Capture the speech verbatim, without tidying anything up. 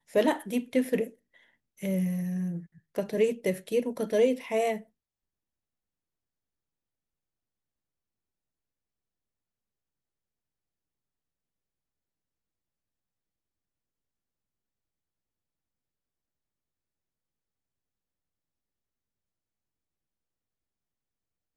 فلا دي بتفرق آه كطريقة تفكير وكطريقة حياة.